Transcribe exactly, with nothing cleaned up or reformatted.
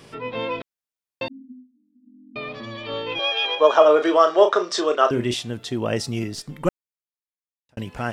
Well, hello everyone. Welcome to another edition of Two Ways News. Tony Payne.